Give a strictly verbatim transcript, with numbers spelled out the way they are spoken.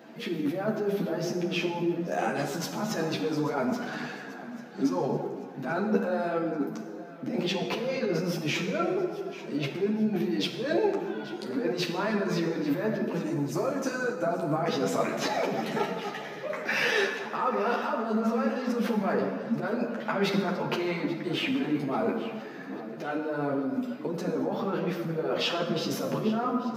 für die Werte, vielleicht sind wir schon, ja, das, das passt ja nicht mehr so ganz. So, dann ähm, denke ich, okay, das ist nicht schlimm, ich bin, wie ich bin. Wenn ich meine, dass ich über die Werte predigen sollte, dann mache ich das halt. aber, aber das war nicht so vorbei. Dann habe ich gedacht, okay, ich überlege mal. Dann ähm, unter der Woche rief mir, schreibt mich die Sabrina.